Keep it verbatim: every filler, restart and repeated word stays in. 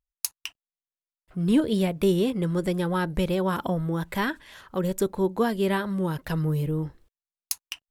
New Year Day nĩ mũthenya wa mbere wa o mwaka ũrĩa tũkũngũagĩra mwaka mwerũ.